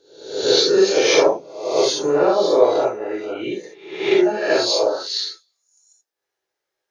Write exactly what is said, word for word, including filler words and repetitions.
És això, els programes de la tarda i la nit queden cancel·lats.